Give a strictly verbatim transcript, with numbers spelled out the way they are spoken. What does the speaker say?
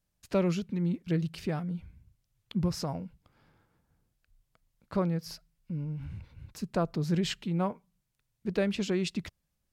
starożytnymi relikwiami, bo są. Koniec cytatu z Ryszki. No, wydaje mi się, że jeśli